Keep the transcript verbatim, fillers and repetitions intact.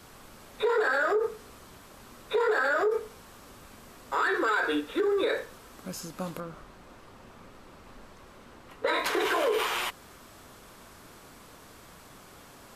Hello? Hello? I'm Robbie Junior Missus Bumper.